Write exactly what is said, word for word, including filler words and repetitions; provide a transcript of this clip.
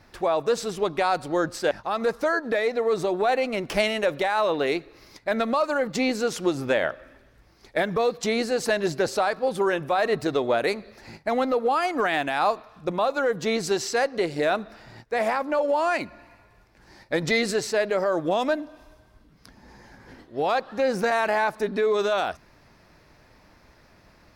twelve. This is what God's word said. On the third day, there was a wedding in Cana of Galilee, and the mother of Jesus was there. And both Jesus and his disciples were invited to the wedding. And when the wine ran out, the mother of Jesus said to him, "They have no wine." And Jesus said to her, "Woman, what does that have to do with us?